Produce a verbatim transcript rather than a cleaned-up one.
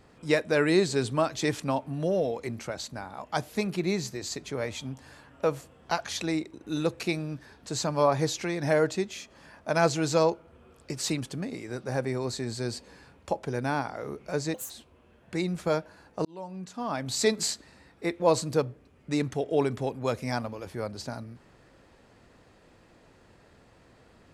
Yet there is as much, if not more, interest now. I think it is this situation of actually looking to some of our history and heritage, and as a result, it seems to me that the heavy horse is as popular now as it's been for a long time, since it wasn't a, the import, all-important working animal, if you understand.